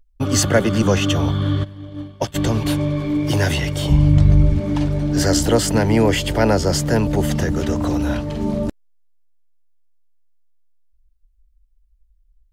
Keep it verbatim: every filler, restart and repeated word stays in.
i sprawiedliwością, odtąd i na wieki. Zazdrosna miłość Pana zastępów tego dokona.